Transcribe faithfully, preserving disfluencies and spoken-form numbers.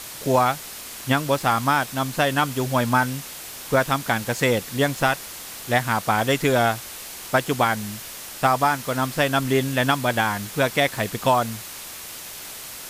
ครัวยังบ่สามารถนำใช้น้ำอยู่ห้วยมันเพื่อทำการเกษตรเลี้ยงสัตว์และหาปลาได้เทื่อปัจจุบันชาวบ้านก็นำใช้น้ำลิ้นและน้ำบาดาลเพื่อแก้ไขไปก่อน